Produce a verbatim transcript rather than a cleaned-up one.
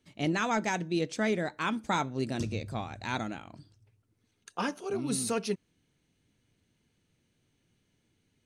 And now I've got to be a traitor. I'm probably going to get caught. I don't know. I thought it was mm. such an